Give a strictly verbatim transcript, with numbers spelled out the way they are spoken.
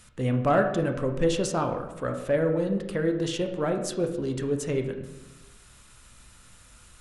They embarked in a propitious hour, for a fair wind carried the ship right swiftly to its haven.